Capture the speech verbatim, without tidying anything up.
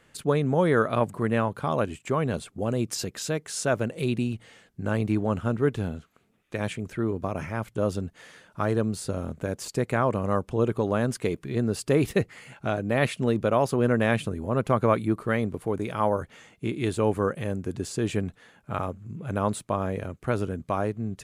Wayne Moyer of Grinnell College. Join us, one eight six six, seven eight zero, nine one zero zero, uh, dashing through about a half dozen items uh, that stick out on our political landscape in the state, uh, nationally, but also internationally. We want to talk about Ukraine before the hour is over and the decision uh, announced by uh, President Biden